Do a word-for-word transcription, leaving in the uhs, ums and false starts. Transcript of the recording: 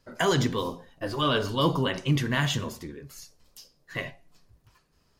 are eligible, as well as local and international students.